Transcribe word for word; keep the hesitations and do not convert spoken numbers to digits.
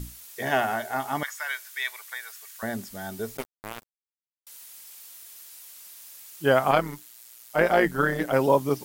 Yeah, I, I- I'm excited to be able to play this with friends, man. This is Yeah, I'm. I, I agree. I love this